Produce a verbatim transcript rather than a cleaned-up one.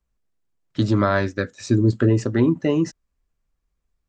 Que demais, deve ter sido uma experiência bem intensa.